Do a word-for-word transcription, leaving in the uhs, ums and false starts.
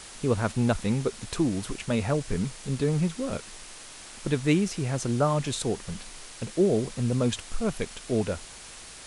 he will have nothing but the tools which may help him in doing his work. But of these he has a large assortment, and all in the most perfect order.